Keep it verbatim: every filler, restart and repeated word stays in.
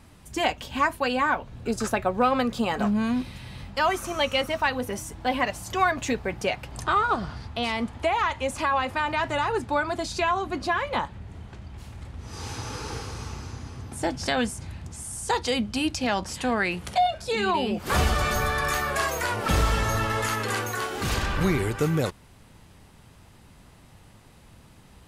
stick halfway out. It was just like a Roman candle. Mm-hmm. It always seemed like as if I was a, I had a stormtrooper dick. Oh. And that is how I found out that I was born with a shallow vagina. Such, that was such a detailed story. Thank you. Edie. We're the Miller.